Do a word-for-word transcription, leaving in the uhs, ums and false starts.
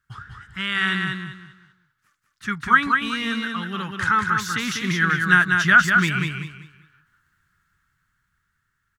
And to bring in a little conversation here, it's not just me.